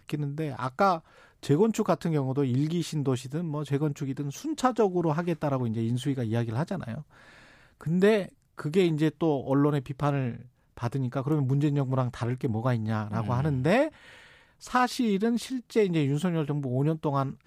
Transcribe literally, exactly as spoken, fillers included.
바뀌는데 아까 재건축 같은 경우도 일기 신도시든 뭐 재건축이든 순차적으로 하겠다라고 이제 인수위가 이야기를 하잖아요. 근데 그게 이제 또 언론의 비판을 받으니까 그러면 문재인 정부랑 다를 게 뭐가 있냐라고 음. 하는데 사실은 실제 이제 윤석열 정부 오 년 동안